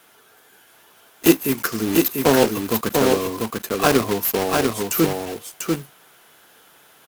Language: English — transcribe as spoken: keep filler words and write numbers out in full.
It includes it all of Pocatello, Pocatello, Idaho Falls, Idaho Falls, Twin, Twin